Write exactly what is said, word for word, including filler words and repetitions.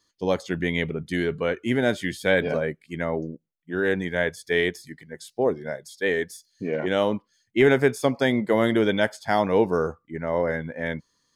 the luxury of being able to do it. But even as you said, yeah. like, you know, you're in the United States, you can explore the United States, yeah. you know, even if it's something going to the next town over, you know, and, and